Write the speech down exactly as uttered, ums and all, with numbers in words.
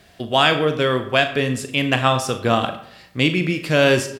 Why were there weapons in the house of God? Maybe because